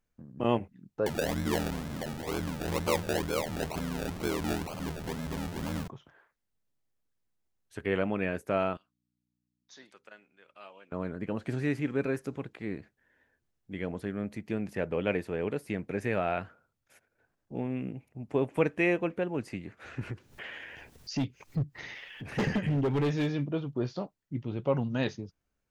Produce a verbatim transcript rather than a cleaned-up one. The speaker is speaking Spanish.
اه. طيب عندي يعني الموضوع حاجة ممكن O sea que la moneda está, Sí. está tan... Ah, bueno, bueno, digamos que eso sí sirve el resto porque, digamos, hay un sitio donde sea dólares o euros, siempre se va un, un fu- fuerte golpe al bolsillo. Sí, yo por eso hice un presupuesto y puse para un mes.